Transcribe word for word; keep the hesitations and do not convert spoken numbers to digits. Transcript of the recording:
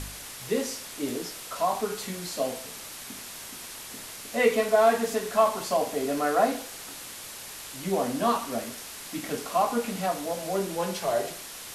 This is copper two sulfate. Hey, Ken, I just said copper sulfate, am I right? You are not right, because copper can have one, more than one charge.